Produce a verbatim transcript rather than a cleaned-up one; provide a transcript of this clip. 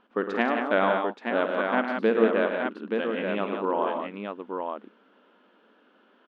For a town fowl, for town, perhaps better adapted than any other variety.